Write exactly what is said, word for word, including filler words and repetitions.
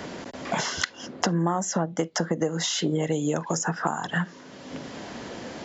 Tommaso ha detto che devo scegliere io cosa fare.